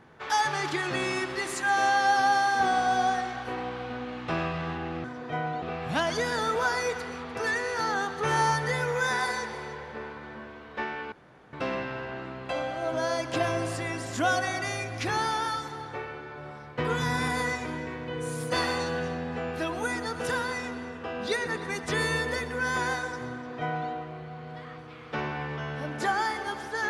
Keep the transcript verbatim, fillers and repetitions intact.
I make you leave this life. Are you white, clear, brown, and red? All I can see is running in cold, gray sand. The wind of time, you knock me to the ground. I'm dying of thirst.